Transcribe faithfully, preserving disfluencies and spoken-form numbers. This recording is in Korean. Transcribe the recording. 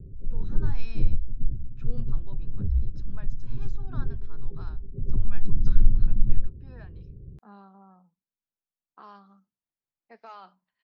또 하나의 좋은 방법인 것 같아요. 이 정말 진짜 해소라는 단어가 정말 적절한 것 같아요. 그 표현이. 아. 아. 그러니까